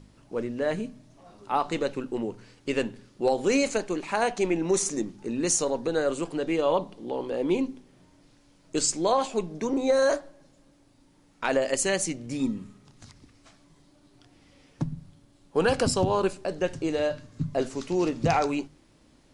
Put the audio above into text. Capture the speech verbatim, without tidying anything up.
ولله عاقبة الأمور. إذن وظيفة الحاكم المسلم اللي لسه ربنا يرزقنا به يا رب اللهم أمين إصلاح الدنيا على أساس الدين. هناك صوارف أدت إلى الفتور الدعوي